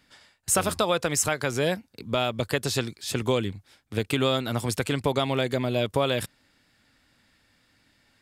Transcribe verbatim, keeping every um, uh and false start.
סף, איך אתה רואה את המשחק הזה, בקטע של, של גולים? וכאילו, אנחנו מסתכלים פה גם אולי גם על פה על איך,